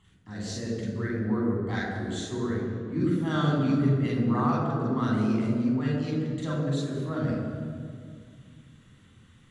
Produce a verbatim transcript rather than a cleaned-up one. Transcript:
I said to bring word back to the story. You found you had been robbed of the money and you went in to tell Mister Fleming.